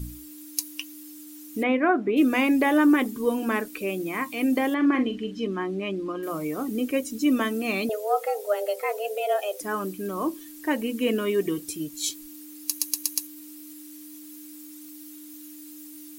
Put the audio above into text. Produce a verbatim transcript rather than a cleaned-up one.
Nairobi, ma en dala maduong' mar Kenya, en dala ma nigi ji mang'eny moloyo nikech ji mang'eny wuok e gwenge ka gibiro e taondno ka gigeno yudo tich.